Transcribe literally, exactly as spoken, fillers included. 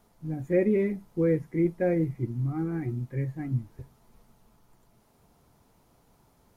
La serie fue escrita y filmada en tres años.